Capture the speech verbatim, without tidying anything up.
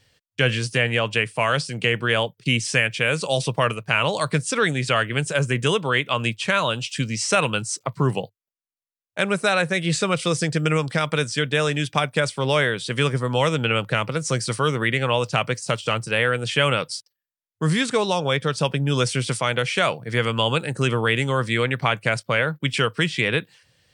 Judges Danielle J. Forrest and Gabriel P. Sanchez, also part of the panel, are considering these arguments as they deliberate on the challenge to the settlement's approval. And with that, I thank you so much for listening to Minimum Competence, your daily news podcast for lawyers. If you're looking for more than Minimum Competence, links to further reading on all the topics touched on today are in the show notes. Reviews go a long way towards helping new listeners to find our show. If you have a moment and can leave a rating or review on your podcast player, we'd sure appreciate it.